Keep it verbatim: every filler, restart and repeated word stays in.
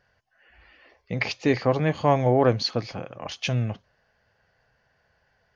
Ингэхдээ эх орныхон уур амьсгал орчин